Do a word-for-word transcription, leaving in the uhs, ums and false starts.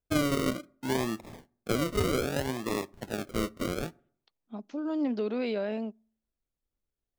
는 어디로 여행하는 게 가장 좋을까요? 아, 폴로님 노르웨이 여행